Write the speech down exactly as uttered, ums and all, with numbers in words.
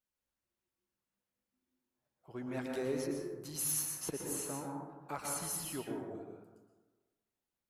Rue Merguez, dix, sept cents Arcis-sur-Aube